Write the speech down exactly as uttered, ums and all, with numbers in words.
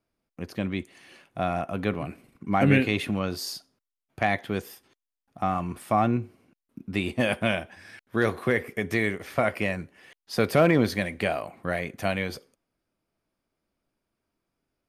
It's going to be uh, a good one. My I mean, vacation was packed with um, fun. The uh, real quick, dude, fucking. So Tony was going to go, right? Tony was